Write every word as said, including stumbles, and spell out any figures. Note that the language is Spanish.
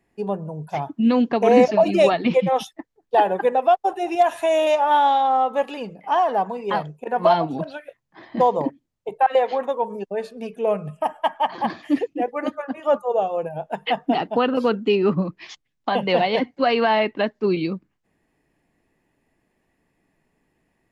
nunca. Nunca, porque eh, son oye, iguales. Que nos, claro, que nos vamos de viaje a Berlín. ¡Hala! Muy bien. Ah, que nos vamos. vamos. Todo. Está de acuerdo conmigo, es mi clon. De acuerdo conmigo todo ahora. De acuerdo contigo. Donde vayas tú, ahí va detrás tuyo.